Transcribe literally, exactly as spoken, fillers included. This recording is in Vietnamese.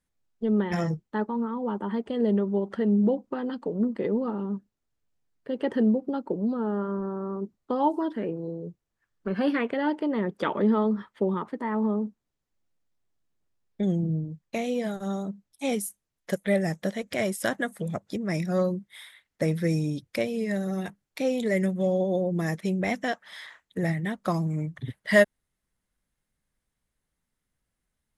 Nhưng mà À, tao có ngó qua, tao thấy cái Lenovo ThinkBook á, nó cũng kiểu ờ, cái cái ThinkBook nó cũng ờ, tốt á, thì mày thấy hai cái đó cái nào chọi hơn, phù hợp với tao hơn? ừ, cái, ờ, cái thực ra là tôi thấy cái Asus nó phù hợp với mày hơn, tại vì cái ờ, cái Lenovo mà ThinkPad á là nó còn thêm